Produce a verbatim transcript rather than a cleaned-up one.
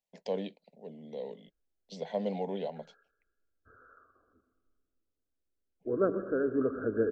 الطريق وال- والازدحام المروري عامة. والله بص، انا عايز اقول لك حاجه.